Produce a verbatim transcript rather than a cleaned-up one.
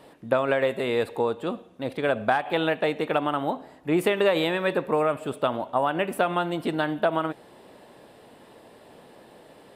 Download అయితే చేసుకోవచ్చు. Next ఇక్కడ బ్యాక్ వెళ్ళినట్టయితే ఇక్కడ మనము రీసెంట్గా ఏమేమైతే ప్రోగ్రామ్స్ చూస్తామో అవన్నిటికి సంబంధించిందంతా మనం